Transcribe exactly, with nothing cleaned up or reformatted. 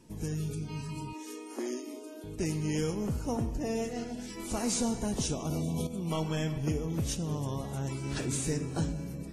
Tình vì tình yêu không thể phải do ta chọn, mong em hiểu cho anh. Hãy xem anh